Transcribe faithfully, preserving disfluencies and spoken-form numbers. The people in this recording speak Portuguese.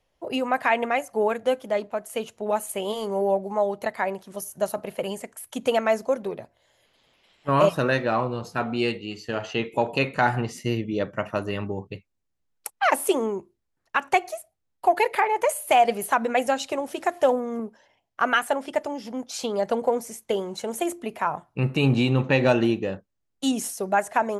E uma carne mais gorda, que daí pode ser tipo o acém ou alguma outra carne que você, da sua preferência que que tenha mais gordura. É, Nossa, legal, não sabia disso. Eu achei que qualquer carne servia para fazer hambúrguer. assim, até que qualquer carne até serve, sabe? Mas eu acho que não fica tão. A massa não fica tão juntinha, tão consistente. Eu não sei explicar. Entendi, não pega liga. Isso, basicamente.